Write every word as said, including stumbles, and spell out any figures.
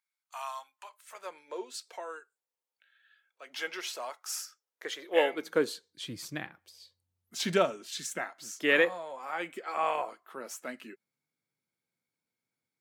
Um, but for the most part, like, Ginger sucks. Cause she, well, it's because she snaps. She does. She snaps. Get it? Oh, I, oh, Chris, thank you.